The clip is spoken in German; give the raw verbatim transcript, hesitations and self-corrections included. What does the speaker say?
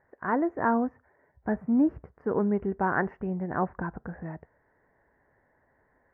alles aus, was nicht zur unmittelbar anstehenden Aufgabe gehört.